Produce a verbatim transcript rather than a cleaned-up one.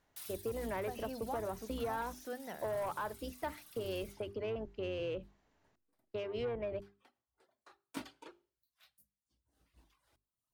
que tienen una letra súper vacía, o artistas que se creen que, que viven en